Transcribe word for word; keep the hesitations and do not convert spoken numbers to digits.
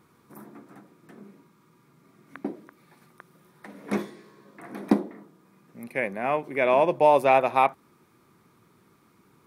Okay, now we got all the balls out of the hopper.